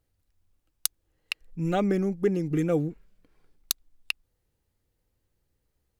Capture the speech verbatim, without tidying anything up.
Nam menung pening belinau